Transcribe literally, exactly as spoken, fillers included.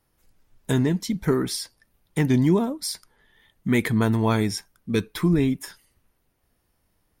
An empty purse and a new house make a man wise, but too late.